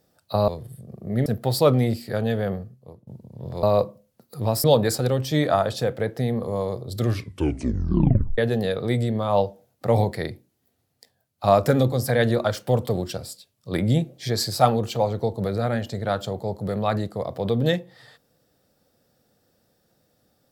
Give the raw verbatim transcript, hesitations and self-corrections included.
A my posledných, ja neviem, vlastne desaťročí a ešte aj predtým združ... riadenie ligy mal prohokej. A ten dokonca riadil aj športovú časť ligy, čiže si sám určoval, že koľko bude zahraničných hráčov, koľko bude mladíkov a podobne.